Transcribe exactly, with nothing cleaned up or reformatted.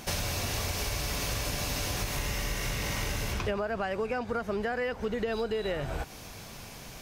ये हमारे भाई को क्या हम पूरा समझा रहे हैं, खुद ही डेमो दे रहे हैं।